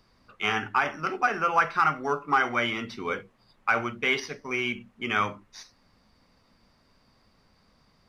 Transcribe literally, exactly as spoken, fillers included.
And I, little by little, I kind of worked my way into it. I would basically, you know,